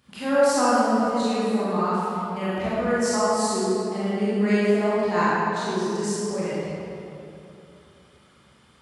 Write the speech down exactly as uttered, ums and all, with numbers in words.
Carol saw him with his uniform off, in a pepper and salt suit and a new gray felt hat. She was disappointed.